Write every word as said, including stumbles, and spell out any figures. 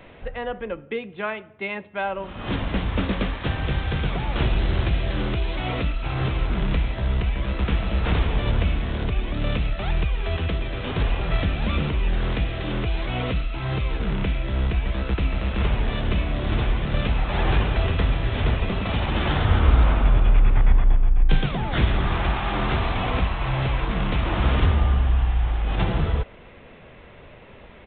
to end up in a big giant dance battle.